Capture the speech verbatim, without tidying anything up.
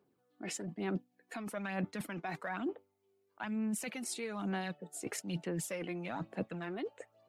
recently. I come from a different background. I'm second stew on a six meter sailing yacht at the moment.